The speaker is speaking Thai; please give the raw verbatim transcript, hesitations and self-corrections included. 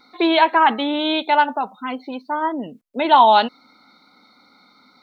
ปีอากาศดี กำลังแบบ High ซีซัน ไม่ร้อน